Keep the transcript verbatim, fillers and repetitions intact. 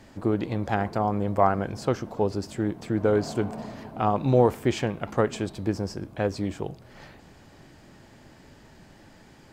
Good impact on the environment and social causes through, through those sort of uh, more efficient approaches to business as usual.